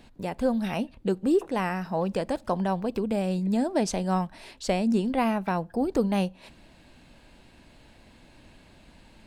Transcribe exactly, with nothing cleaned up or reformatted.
Dạ thưa ông Hải, được biết là hội chợ Tết cộng đồng với chủ đề Nhớ về Sài Gòn sẽ diễn ra vào cuối tuần này.